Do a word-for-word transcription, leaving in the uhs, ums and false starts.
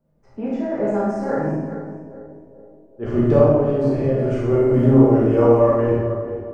Future is uncertain. If we don't use the infantry, when we do it, we're the yellow army.